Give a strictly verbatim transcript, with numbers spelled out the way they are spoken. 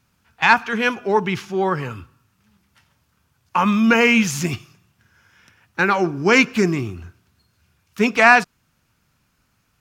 after him or before him. Amazing. An awakening. Think as